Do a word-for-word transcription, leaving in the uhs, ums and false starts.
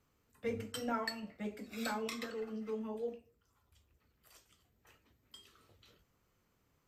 Paket naon, paket naon daro undong hawo.